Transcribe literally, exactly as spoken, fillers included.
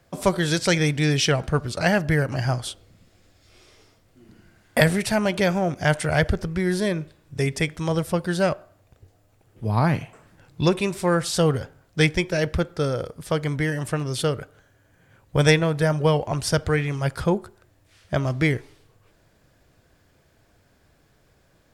Fuckers, it's like they do this shit on purpose. I have beer at my house. Every time I get home, after I put the beers in, they take the motherfuckers out. Why? Looking for soda. They think that I put the fucking beer in front of the soda. When they know damn well I'm separating my Coke and my beer.